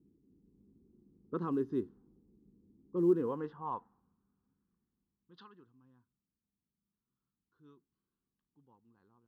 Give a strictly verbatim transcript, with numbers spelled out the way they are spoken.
ก็ทำเลยสิก็รู้เนี่ยว่าไม่ชอบไม่ชอบแล้วอยู่ทำไมอ่ะคือกูบอกมึงหลายรอบแล้ว